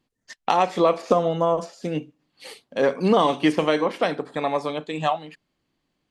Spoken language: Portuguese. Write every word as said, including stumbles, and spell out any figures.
Ah, filé de salmão, nossa, sim. É, não, aqui você vai gostar, então, porque na Amazônia tem realmente.